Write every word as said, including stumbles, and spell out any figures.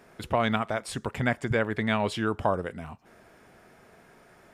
It's probably not that super connected to everything else. You're a part of it now.